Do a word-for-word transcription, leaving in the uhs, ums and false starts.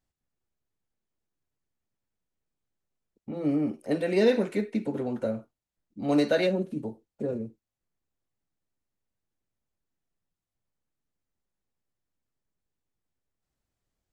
Mm, mm. En realidad de cualquier tipo preguntaba. Monetaria es un tipo, creo yo.